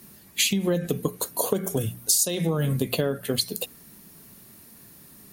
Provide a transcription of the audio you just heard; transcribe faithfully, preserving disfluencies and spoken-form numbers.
She read the book quickly, savoring the characters that came.